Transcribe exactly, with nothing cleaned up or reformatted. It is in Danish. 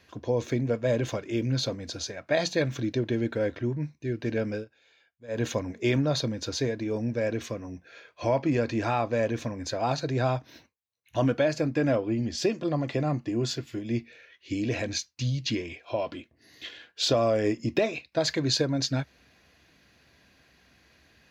skulle prøve at finde, hvad, hvad er det for et emne, som interesserer Bastian, fordi det er jo det, vi gør i klubben. Det er jo det der med, hvad er det for nogle emner, som interesserer de unge, hvad er det for nogle hobbyer, de har, hvad er det for nogle interesser, de har. Og med Bastian, den er jo rimelig simpel, når man kender ham. Det er jo selvfølgelig hele hans D J-hobby. Så øh, i dag, der skal vi simpelthen snakke